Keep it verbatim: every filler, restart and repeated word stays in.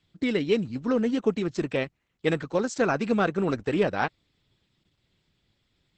குட்டியில ஏன் இவ்ளோ நெய்ய கொட்டி வச்சிருக்க? எனக்கு கொலஸ்ட்ரால் அதிகமா இருக்குன்னு உனக்கு தெரியாதா?